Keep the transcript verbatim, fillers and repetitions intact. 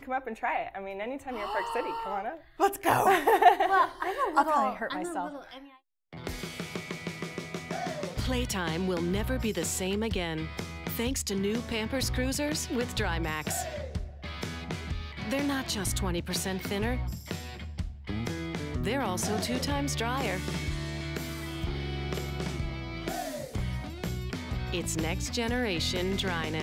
Come up and try it. I mean, anytime you're in Park City, come on up. Let's go. Well, I'm a little, I'll probably hurt I'm myself. A little, I mean, I... Playtime will never be the same again, thanks to new Pampers Cruisers with Drymax. They're not just twenty percent thinner. They're also two times drier. It's next generation dryness.